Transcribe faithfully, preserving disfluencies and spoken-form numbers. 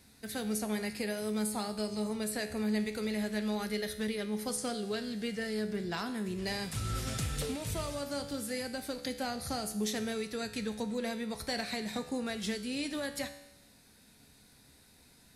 فمستمعينا الكرام أسعد الله مساكم، أهلا بكم إلى هذا الموعد الإخباري المفصل، والبداية بالعناوين. مفاوضات الزيادة في القطاع الخاص، بوشماوي تؤكد قبولها بمقترح الحكومة الجديد، واتحاد